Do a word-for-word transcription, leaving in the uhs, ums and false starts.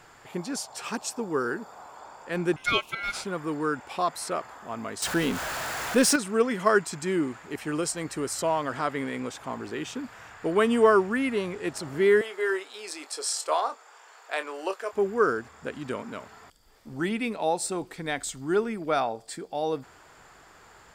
I can just touch the word and the definition of the word pops up on my screen. This is really hard to do if you're listening to a song or having an English conversation, but when you are reading, it's very, very easy to stop and look up a word that you don't know. Reading also connects really well to all of